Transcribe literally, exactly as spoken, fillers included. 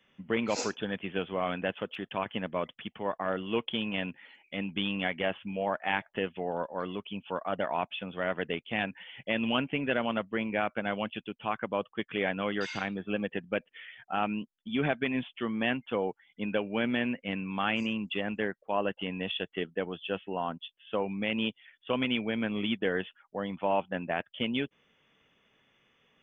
bring opportunities as well. And that's what you're talking about. People are looking and and being, I guess, more active or or looking for other options wherever they can. And one thing that I want to bring up, and I want you to talk about quickly, I know your time is limited, but um, you have been instrumental in the Women in Mining Gender Equality Initiative that was just launched. So many, so many women leaders were involved in that. Can you